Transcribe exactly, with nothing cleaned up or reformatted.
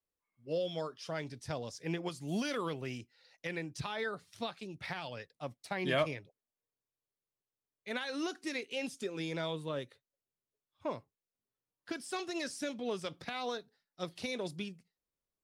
Walmart trying to tell us? And it was literally an entire fucking pallet of tiny yep. candles. And I looked at it instantly and I was like, huh, could something as simple as a pallet of candles be